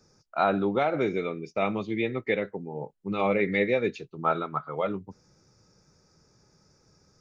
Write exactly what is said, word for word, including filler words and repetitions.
al lugar desde donde estábamos viviendo, que era como una hora y media de Chetumal a Mahahual, un poco.